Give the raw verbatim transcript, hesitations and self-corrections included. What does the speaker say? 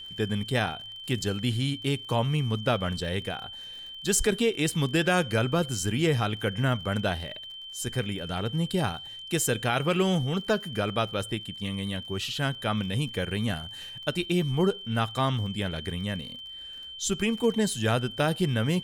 ਤੇ ਦਿਨ ਕਿਹਾ ਕਿ ਜਲਦੀ ਹੀ ਇਹ ਕੌਮੀ ਮੁੱਦਾ ਬਣ ਜਾਏਗਾ, ਜਿਸ ਕਰਕੇ ਇਸ ਮੁੱਦੇ ਦਾ ਗੱਲਬਾਤ ਜ਼ਰੀਏ ਹੱਲ ਕੱਢਣਾ ਬਣਦਾ ਹੈ। ਸਿਖਰਲੀ ਅਦਾਲਤ ਨੇ ਕਿਹਾ ਕਿ ਸਰਕਾਰ ਵੱਲੋਂ ਹੁਣ ਤੱਕ ਗੱਲਬਾਤ ਵਾਸਤੇ ਕੀਤੀਆਂ ਗਈਆਂ ਕੋਸ਼ਿਸ਼ਾਂ ਕੰਮ ਨਹੀਂ ਕਰ ਰਹੀਆਂ ਅਤੇ ਇਹ ਮੁੜ ਨਾਕਾਮ ਹੁੰਦੀਆਂ ਲੱਗ ਰਹੀਆਂ ਨੇ। ਸੁਪਰੀਮ ਕੋਰਟ ਨੇ ਸੁਝਾਅ ਦਿੱਤਾ ਕਿ ਨਵੇਂ